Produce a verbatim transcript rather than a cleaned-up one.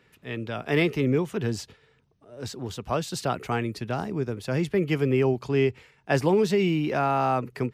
And uh, and Anthony Milford has uh, was supposed to start training today with him. So he's been given the all clear. As long as he um, com-